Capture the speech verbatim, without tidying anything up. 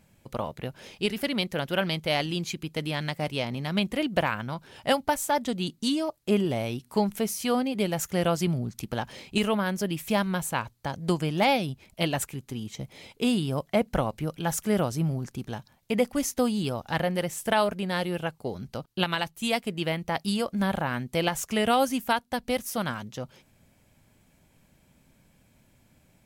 proprio. Il riferimento naturalmente è all'incipit di Anna Karenina, mentre il brano è un passaggio di Io e lei, confessioni della sclerosi multipla, il romanzo di Fiamma Satta, dove lei è la scrittrice e io è proprio la sclerosi multipla. Ed è questo io a rendere straordinario il racconto, la malattia che diventa io narrante, la sclerosi fatta personaggio.